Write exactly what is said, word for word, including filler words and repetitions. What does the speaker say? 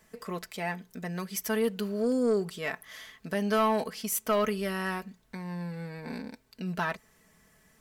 krótkie, będą historie długie, będą historie mm, bardzo